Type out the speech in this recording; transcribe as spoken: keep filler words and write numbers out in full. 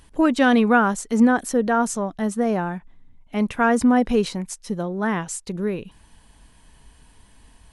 Poor Johnny Ross is not so docile as they are, and tries my patience to the last degree.